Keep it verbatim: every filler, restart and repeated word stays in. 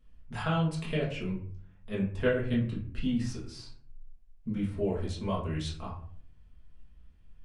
The hounds catch him and tear him to pieces before his mother is up.